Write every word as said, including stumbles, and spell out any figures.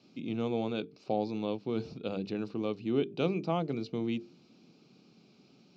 you know, the one that falls in love with uh, Jennifer Love Hewitt, doesn't talk in this movie.